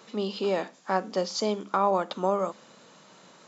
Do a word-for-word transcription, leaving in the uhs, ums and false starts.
me here at the same hour tomorrow.